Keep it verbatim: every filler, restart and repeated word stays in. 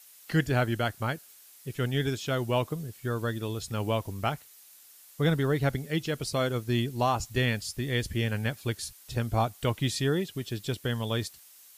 Good to have you back, mate. If you're new to the show, welcome. If you're a regular listener, welcome back. We're going to be recapping each episode of The Last Dance, the E S P N and Netflix ten-part docuseries, which has just been released